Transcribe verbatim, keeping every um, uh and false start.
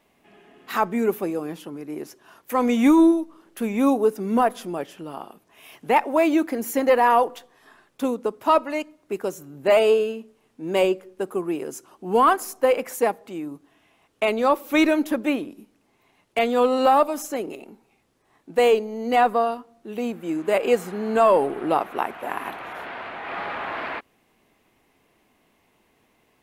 How beautiful your instrument is. From you to you with much, much love. That way you can send it out to the public because they make the careers. Once they accept you and your freedom to be and your love of singing, they never leave you. There is no love like that.